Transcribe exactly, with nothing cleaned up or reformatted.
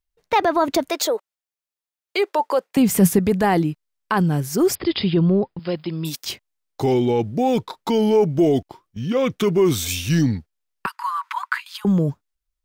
Тебе вовче втечу. І покотився собі далі, а назустріч йому ведмідь. Колобок, колобок, я тебе з'їм. А колобок йому.